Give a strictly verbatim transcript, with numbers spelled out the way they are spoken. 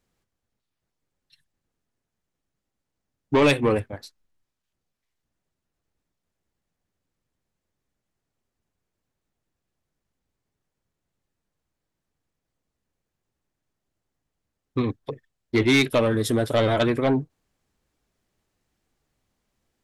Boleh, boleh, Mas. Hmm. Jadi kalau di Sumatera Barat itu kan